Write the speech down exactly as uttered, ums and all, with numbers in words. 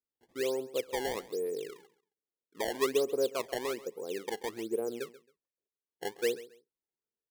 pertenece de, de alguien de otro departamento, porque hay empresas muy grandes, okay,